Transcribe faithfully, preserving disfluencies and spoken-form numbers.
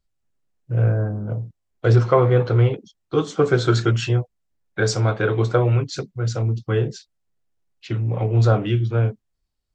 Mas eu ficava vendo também, todos os professores que eu tinha dessa matéria, eu gostava muito de sempre conversar muito com eles. Tive alguns amigos, né?